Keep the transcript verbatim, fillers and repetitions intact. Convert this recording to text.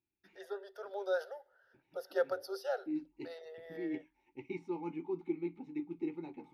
Ils ont mis tout le monde à genoux parce qu'il n'y a pas de social. Et, mais... et, et ils se sont rendus compte que le mec passait des coups de téléphone à quatre